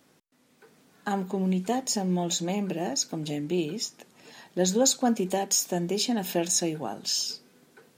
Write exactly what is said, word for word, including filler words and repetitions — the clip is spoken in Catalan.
Amb comunitats amb molts membres, com ja hem vist, les dues quantitats tendeixen a fer-se iguals.